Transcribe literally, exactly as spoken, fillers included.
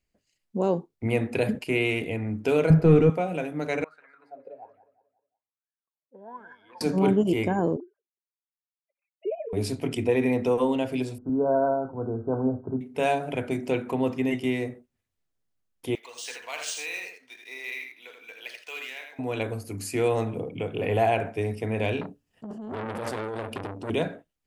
Wow. Mientras que en todo el resto de Europa la misma carrera solamente son tres años. Y eso es Más porque, dedicado. eso es porque Italia tiene toda una filosofía, como te decía, muy estricta respecto al cómo tiene que, que conservarse eh, lo- lo- la historia, como la construcción, lo- lo- el arte en general, en el caso de la arquitectura.